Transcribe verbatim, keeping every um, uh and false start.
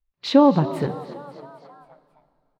懲罰